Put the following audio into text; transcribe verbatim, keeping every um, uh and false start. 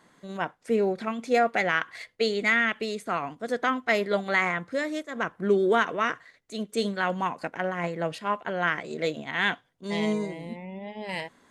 แบบฟิลท่องเที่ยวไปละปีหน้าปีสองก็จะต้องไปโรงแรมเพื่อที่จะแบบรู้อะว่าจริงๆเราเหมาะกับอะไรเราชอบอะไรอะไรอย่างเงี้ยอือ่มา